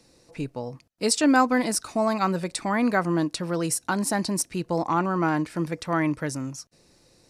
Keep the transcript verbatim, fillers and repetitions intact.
people. ISJA Melbourne is calling on the Victorian government to release unsentenced people on remand from Victorian prisons.